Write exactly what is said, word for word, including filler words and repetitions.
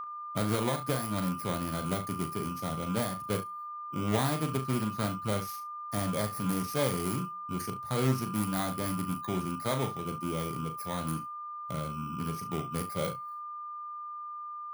Now, there's a lot going on in Tshwane, and I'd love to get your insight on that, but why did the Freedom Front Plus and Action S A, who are supposedly now going to be causing trouble for the D A in the Tshwane um, municipal metro,